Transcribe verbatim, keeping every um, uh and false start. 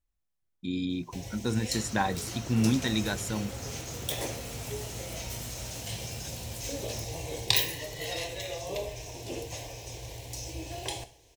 e com tantas necessidades e com muita ligação.